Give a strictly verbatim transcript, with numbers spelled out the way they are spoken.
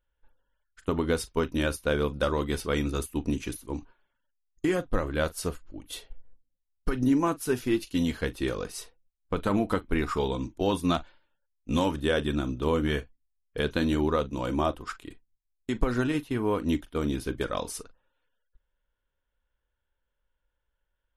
чтобы Господь не оставил в дороге своим заступничеством, и отправляться в путь. Подниматься Федьке не хотелось, потому как пришел он поздно, но в дядином доме это не у родной матушки, и пожалеть его никто не забирался.